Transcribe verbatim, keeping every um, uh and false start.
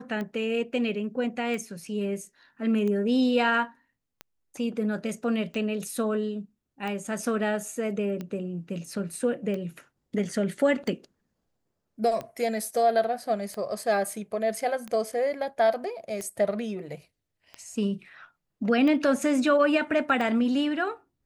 importante tener en cuenta eso, si es al mediodía, si te notes ponerte en el sol a esas horas eh, de- del, del sol, su- del, del sol fuerte. No, tienes toda la razón, eso, o sea, si ponerse a las doce de la tarde es terrible. Sí. Bueno, entonces yo voy a preparar mi libro